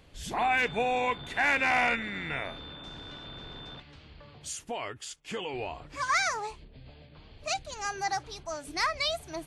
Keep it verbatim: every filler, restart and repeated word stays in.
Cyborg Cannon! Sparks Kilowatt. Hello! Picking on little people is not nice, Mister